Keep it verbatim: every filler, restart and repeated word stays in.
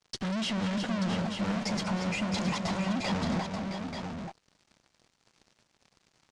Spanish American News wrote his promotion to Lieutenant Colonel.